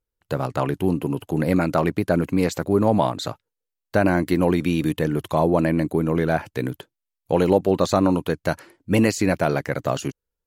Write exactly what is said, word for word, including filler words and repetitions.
Hälyttävältä oli tuntunut, kun emäntä oli pitänyt miestä kuin omaansa. Tänäänkin oli viivytellyt kauan ennen kuin oli lähtenyt. Oli lopulta sanonut, että mene sinä tällä kertaa sy.